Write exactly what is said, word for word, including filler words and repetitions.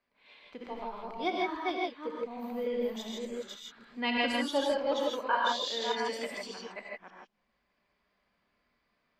Typowa kobieta, typowy mężczyzna. No jak to słyszę, że poszło aż sekcji.